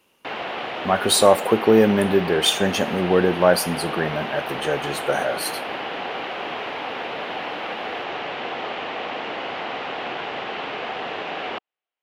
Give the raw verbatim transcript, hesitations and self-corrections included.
Microsoft quickly amended their stringently worded license agreement at the judge's behest.